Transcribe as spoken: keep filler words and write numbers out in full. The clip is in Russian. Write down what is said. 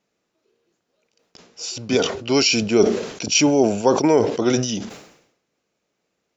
сбер дождь идет ты чего в окно погляди